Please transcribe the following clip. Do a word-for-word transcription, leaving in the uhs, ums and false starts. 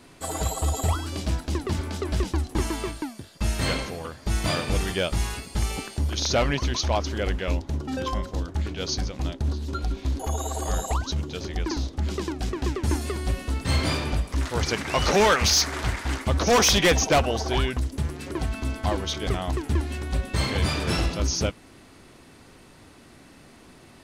got four. Alright, what do we got? There's seventy-three spots we gotta go. Just went for. Okay, Jesse's up next. Alright, let's see what Jesse gets. Of course, it, of course! Of course she gets doubles, dude! Alright, what's she getting now? Okay, that's seven.